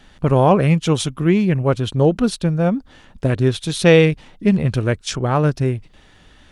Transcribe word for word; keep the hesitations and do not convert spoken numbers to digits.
But all angels agree in what is noblest in them, that is to say, in intellectuality.